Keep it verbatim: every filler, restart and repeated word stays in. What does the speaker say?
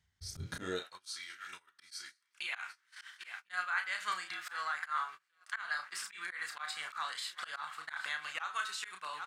It's the current O C of North D C. Yeah, yeah. No, but I definitely do feel like um I don't know. This would be weird just watching a college playoff with not family. Y'all going to Sugar Bowl?